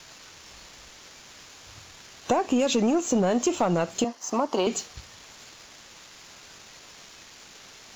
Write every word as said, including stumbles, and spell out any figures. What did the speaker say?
Так я женился на антифанатке. Смотреть.